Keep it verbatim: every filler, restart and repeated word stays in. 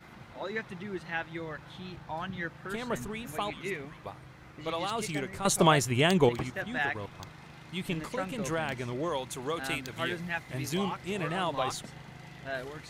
All you have to do is have your key on your person. Camera three follows the robot, but allows you to customize the angle you view the robot. You can click and drag in the world to rotate the view and zoom in and out by. Uh, it works